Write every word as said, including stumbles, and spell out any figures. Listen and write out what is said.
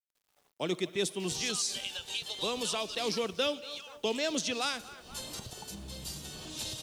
Olha o que o texto nos diz. Vamos até o Jordão, tomemos de lá